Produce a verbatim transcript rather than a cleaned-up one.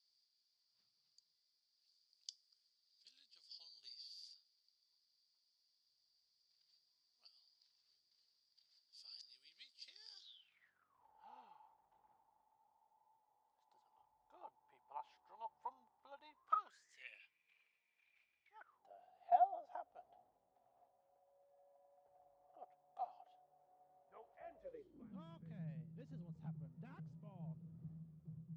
Village of Honleith. Well, finally we reach here. This doesn't look good. People are strung up from bloody posts here. What the hell has happened? Good God. No end to these. Okay, this is what's happened. Darkspawn.